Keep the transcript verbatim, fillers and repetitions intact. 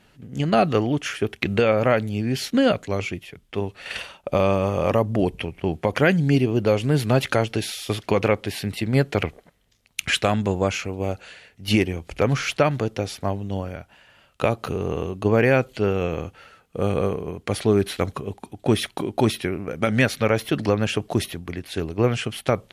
не надо, лучше все-таки до ранней весны отложить эту э, работу. Ну, по крайней мере, вы должны знать каждый квадратный сантиметр штамба вашего дерева, потому что штамб – это основное. Как э, говорят э, э, пословицы, там, кость, кость, мясо растет, главное, чтобы кости были целы. Главное, чтобы стад